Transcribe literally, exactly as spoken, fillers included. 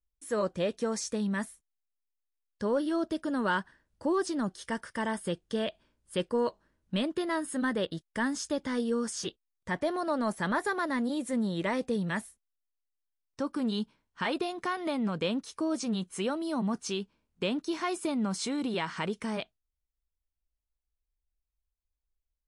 スを提供しています。東洋テクノは工事の企画から設計、施工、メンテナンスまで一貫して対応し、建物の様々なニーズに応えています。特に配電関連の電気工事に強みを持ち、電気配線の修理や張り替え、